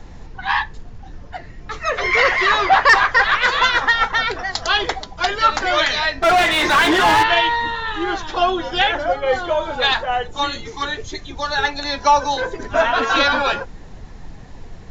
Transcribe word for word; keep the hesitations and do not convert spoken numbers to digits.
I looked at it! Oh, it is angry! You was closed then! Yeah, you've got to, you've got to angle your goggles. That's the other one.